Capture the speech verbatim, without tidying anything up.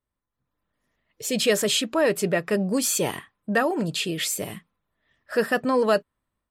Сейчас ощипаю тебя, как гуся, да умничаешься. Хохотнул в от...